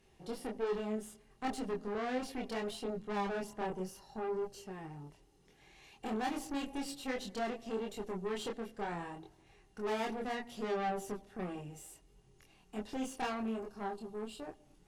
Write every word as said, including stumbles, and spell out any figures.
disobedience unto the glorious redemption brought us by this holy child. And let us make this church dedicated to the worship of God, glad with our carols of praise. And please follow me in the call to worship.